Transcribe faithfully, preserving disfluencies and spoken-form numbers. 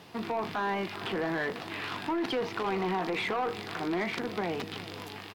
four point five kilohertz. We're just going to have a short commercial break.